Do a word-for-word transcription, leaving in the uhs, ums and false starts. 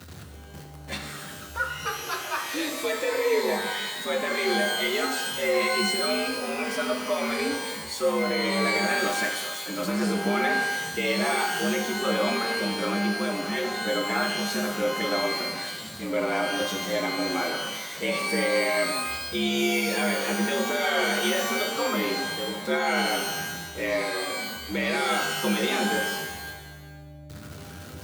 Fue terrible, fue terrible. Ellos eh, hicieron un stand-up comedy sobre la guerra de los sexos. Entonces se supone que era un equipo de hombres contra un equipo de mujeres, pero cada cosa era peor que la otra. En verdad, los chistes eran muy malos. Este, y a ver, ¿a ti te gusta ir a stand-up comedy? ¿Te gusta eh, ver a comediantes?